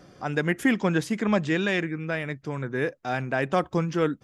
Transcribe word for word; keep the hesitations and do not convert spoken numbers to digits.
அந்த மிட்ஃபீல்ட் கொஞ்சம் சீக்கிரமா ஜெல் ஆயிருக்குன்னு தான் எனக்கு தோணுது. அண்ட் ஐ தாட் கொஞ்சம்